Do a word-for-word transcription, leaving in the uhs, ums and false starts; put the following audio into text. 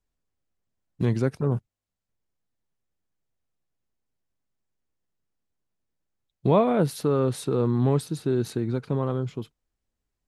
Exactement. Ouais, ouais, ça- ça- moi aussi, c'est c'est exactement la même chose.